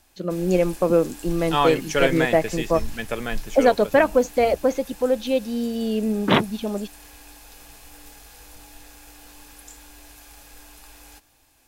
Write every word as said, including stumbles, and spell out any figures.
non mi viene proprio in mente no, il ce l'ho in mente, tecnico. Sì, sì, mentalmente ce esatto, però queste, queste tipologie di, diciamo, di